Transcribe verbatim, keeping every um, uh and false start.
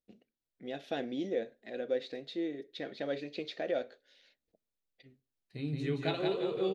Minha família era bastante. Tinha, tinha bastante gente carioca. Entendi. O cara, eu, eu,